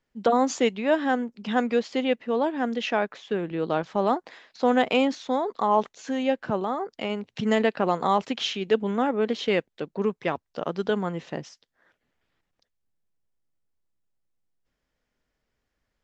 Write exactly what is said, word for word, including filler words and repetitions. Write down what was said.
Dans ediyor, hem hem gösteri yapıyorlar hem de şarkı söylüyorlar falan. Sonra en son altıya kalan, en finale kalan altı kişiyi de bunlar böyle şey yaptı, grup yaptı. Adı da Manifest.